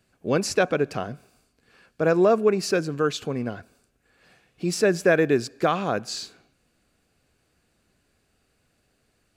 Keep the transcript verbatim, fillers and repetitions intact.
one step at a time. But I love what he says in verse twenty-nine. He says that it is God's